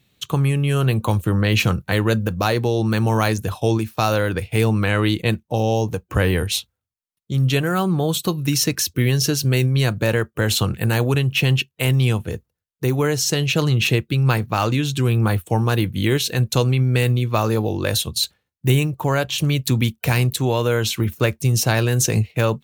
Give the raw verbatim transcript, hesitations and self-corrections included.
communion and confirmation, I read the Bible, memorized the Holy Father, the Hail Mary, and all the prayers. In general, most of these experiences made me a better person, and I wouldn't change any of it. They were essential in shaping my values during my formative years and taught me many valuable lessons. They encouraged me to be kind to others, reflect in silence, and help